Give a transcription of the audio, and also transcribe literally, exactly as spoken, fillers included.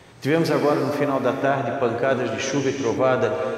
Tivemos agora no final da tarde pancadas de chuva e trovada